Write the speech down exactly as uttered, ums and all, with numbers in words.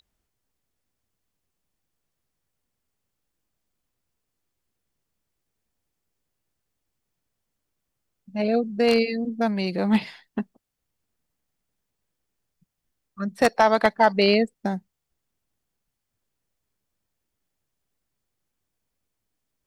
Meu Deus, amiga, mas onde você estava com a cabeça?